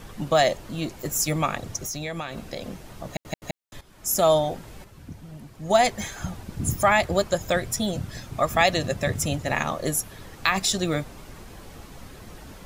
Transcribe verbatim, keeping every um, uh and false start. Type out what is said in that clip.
but you, it's your mind. It's in your mind thing. Okay. So what Friday, what the thirteenth or Friday the thirteenth now is actually re